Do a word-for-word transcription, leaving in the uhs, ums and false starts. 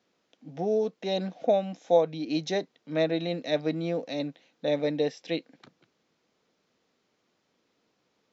Bo Tien Home for the Aged Merryn Avenue and Lavender Street